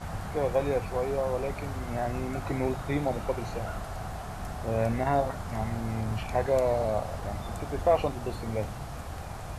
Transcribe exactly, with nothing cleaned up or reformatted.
غالية شوية، ولكن يعني ممكن نقول قيمة مقابل سعر. آه، إنها يعني مش حاجة، يعني أنت بتدفع عشان تتبسط من الآخر.